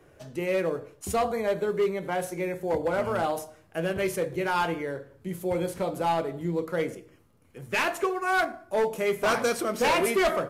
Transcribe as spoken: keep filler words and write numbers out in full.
did or something that they're being investigated for, whatever else, and then they said, get out of here before this comes out and you look crazy. If that's going on, okay, fine. That, that's what I'm saying. That's we, different.